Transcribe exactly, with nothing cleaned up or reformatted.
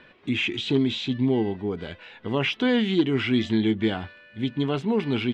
семьдесят седьмого года. «Во что я верю, жизнь любя? Ведь невозможно жить